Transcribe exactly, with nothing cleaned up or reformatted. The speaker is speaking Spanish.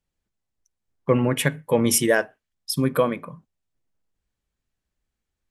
con mucha comicidad. Es muy cómico.